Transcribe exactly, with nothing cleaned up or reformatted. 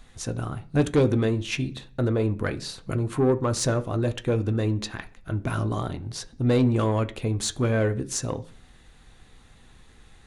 said I. Let go the main sheet and the main brace. Running forward myself, I let go the main tack and bow lines. The main yard came square of itself.